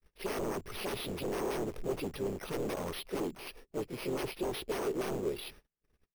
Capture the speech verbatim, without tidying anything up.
Cavalry processions are now only permitted to encumber our streets with the celestial spirit language.